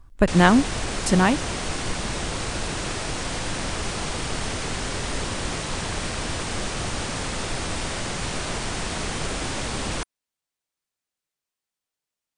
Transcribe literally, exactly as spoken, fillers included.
But now? Tonight?